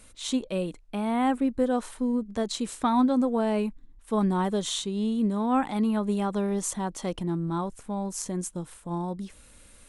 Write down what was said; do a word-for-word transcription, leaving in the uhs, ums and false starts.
She ate every bit of food that she found on the way, for neither she nor any of the others had taken a mouthful since the fall before.